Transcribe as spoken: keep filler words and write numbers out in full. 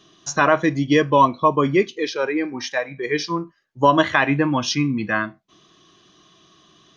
از طرف دیگه بانک‌ها با یک اشاره مشتری بهشون وام خرید ماشین میدن.